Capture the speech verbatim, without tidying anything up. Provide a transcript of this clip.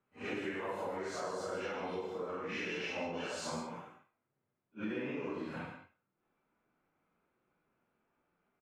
این فکرها فاقه سراسر جهان افتاده رو پیش چشمام مجسم کنم. لنین رو دیدم.